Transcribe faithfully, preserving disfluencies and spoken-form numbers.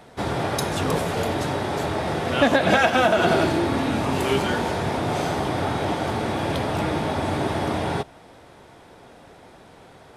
It's your fault. No. Loser.